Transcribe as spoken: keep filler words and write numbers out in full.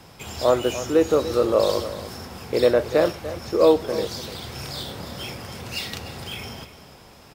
on the slit of the log in an attempt to open it.